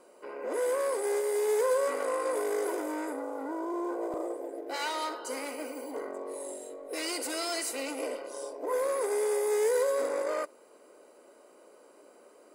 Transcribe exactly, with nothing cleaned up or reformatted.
Rejoice,